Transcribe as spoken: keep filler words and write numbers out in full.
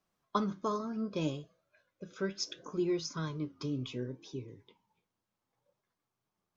On the following day, the first clear sign of danger appeared.